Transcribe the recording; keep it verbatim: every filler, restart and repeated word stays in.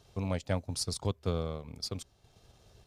Nu mai știam cum să scot, să-mi